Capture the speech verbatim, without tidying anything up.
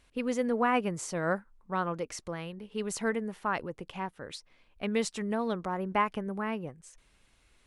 "He was in the wagon, sir," Ronald explained. "He was hurt in the fight with the Kaffirs, and Mister Nolan brought him back in the wagons."